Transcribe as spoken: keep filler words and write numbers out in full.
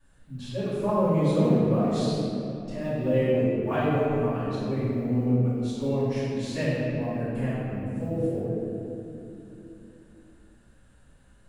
Instead of following his own advice, Tad lay with wide open eyes, waiting the moment when the storm should descend upon their camp in full force.